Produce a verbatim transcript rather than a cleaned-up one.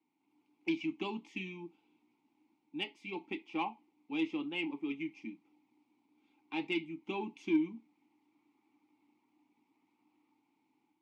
is you go to next to your picture, where's your name of your YouTube, and then you go to